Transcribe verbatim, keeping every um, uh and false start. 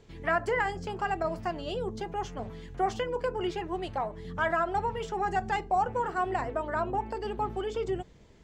রাজ্যের আইন শৃঙ্খলা ব্যবস্থা নিয়েই উঠছে প্রশ্ন। প্রশ্নের মুখে পুলিশের ভূমিকাও। আর রামনবমীর শোভাযাত্রায় পরপর হামলা এবং রাম ভক্তদের উপর পুলিশি জুলুম